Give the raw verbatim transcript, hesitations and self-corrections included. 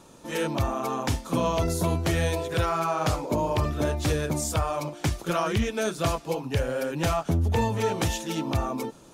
Nie mam koksu pięć gram, odlecieć sam w krainę zapomnienia. W głowie myśli mam.